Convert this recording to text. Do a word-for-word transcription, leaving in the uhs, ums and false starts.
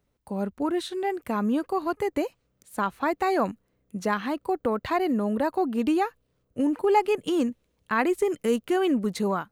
Corporation ᱨᱮᱱ ᱠᱟᱹᱢᱤᱭᱟᱹ ᱠᱚ ᱦᱚᱛᱮᱛᱮ ᱥᱟᱯᱷᱟᱭ ᱛᱟᱭᱚᱢ ᱡᱟᱦᱟᱸᱭ ᱠᱚ ᱴᱚᱴᱷᱟ ᱨᱮ ᱱᱳᱝᱨᱟ ᱠᱚ ᱜᱤᱰᱤᱭᱟ ᱩᱱᱠᱩ ᱞᱟᱹᱜᱤᱫ ᱤᱧ ᱟᱹᱲᱤᱥᱤᱧ ᱟᱹᱭᱠᱟᱹᱣᱤᱧ ᱵᱩᱡᱷᱟᱹᱣᱟ ᱾